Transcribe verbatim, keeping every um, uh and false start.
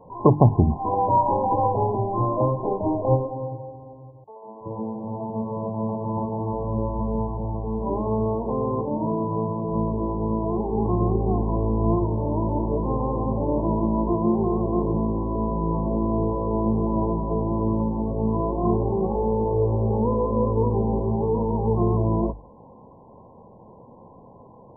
Lepasin.